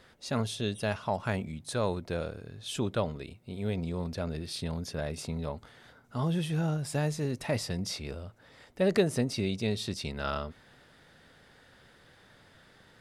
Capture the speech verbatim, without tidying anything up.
像是在浩瀚宇宙的树洞里，因为你用这样的形容词来形容，然后就觉得实在是太神奇了。但是更神奇的一件事情呢，